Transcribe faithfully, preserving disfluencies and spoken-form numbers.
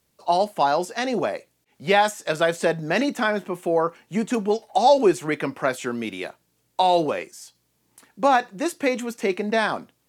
all files anyway. Yes, as I've said many times before, YouTube will always recompress your media. Always. But this page was taken down.